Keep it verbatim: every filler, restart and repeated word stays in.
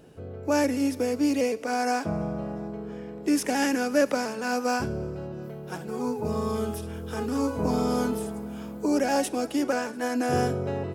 Why this baby they para? This kind of a palava. I know once, I know once. Ura smoky banana.